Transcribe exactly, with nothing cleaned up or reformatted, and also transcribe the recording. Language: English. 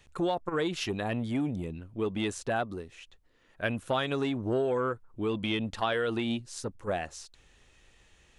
cooperation and union will be established, and finally war will be entirely suppressed.